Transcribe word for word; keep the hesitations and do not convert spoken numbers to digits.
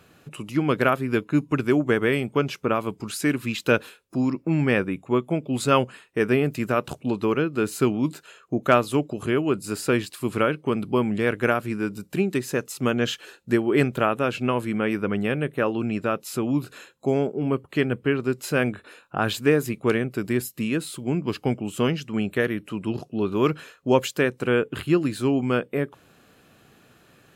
de uma grávida que perdeu o bebê enquanto esperava por ser vista por um médico. A conclusão é da entidade reguladora da saúde. O caso ocorreu a dezasseis de fevereiro, quando uma mulher grávida de trinta e sete semanas deu entrada às nove e meia da manhã naquela unidade de saúde com uma pequena perda de sangue. Às dez e quarenta desse dia, segundo as conclusões do inquérito do regulador, o obstetra realizou uma eco